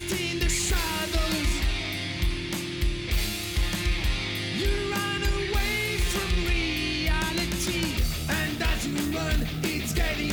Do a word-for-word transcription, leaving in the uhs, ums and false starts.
In the shadows, you run away from reality, and as you run, it's getting